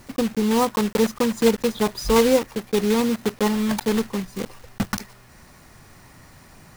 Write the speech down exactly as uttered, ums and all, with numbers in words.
continúa con tres conciertos Rapsodia, se quería unificar en un solo concierto.